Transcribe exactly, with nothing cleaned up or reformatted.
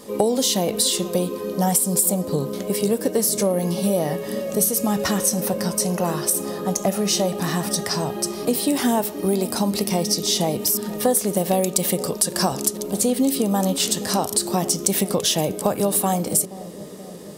All the shapes should be nice and simple. If you look at this drawing here, this is my pattern for cutting glass, and every shape I have to cut. If you have really complicated shapes, firstly they're very difficult to cut, but even if you manage to cut quite a difficult shape, what you'll find is